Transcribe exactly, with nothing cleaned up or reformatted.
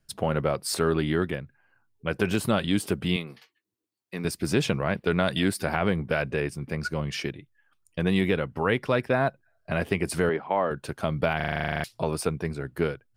point about surly Jurgen. Like, they're just not used to being in this position, right? They're not used to having bad days and things going shitty. And then you get a break like that, and I think it's very hard to come back. All of a sudden, things are good.